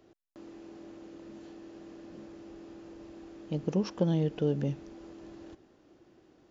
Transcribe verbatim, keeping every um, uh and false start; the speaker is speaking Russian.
игрушка на ютубе